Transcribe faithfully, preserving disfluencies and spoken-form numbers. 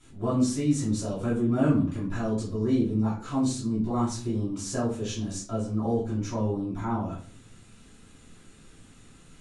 one sees himself every moment compelled to believe in that constantly blasphemed selfishness as an all-controlling power.